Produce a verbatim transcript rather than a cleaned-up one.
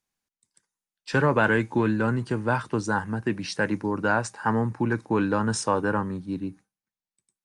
چرا برای گلدانی که وقت و زحمت بیشتری برده است همان پول گلدان ساده را میگیری؟